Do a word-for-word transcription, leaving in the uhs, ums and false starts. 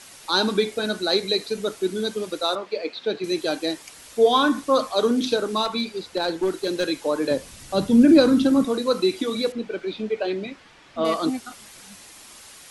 I am a big fan of live lecture, but फिर भी मैं तुम्हें बता रहा हूँ कि एक्स्ट्रा चीजें क्या क्या है। क्वांट फॉर अरुण शर्मा भी इस डैशबोर्ड के अंदर रिकॉर्डेड है। uh, तुमने भी अरुण शर्मा थोड़ी बहुत देखी होगी अपनी प्रिपरेशन के टाइम में। uh,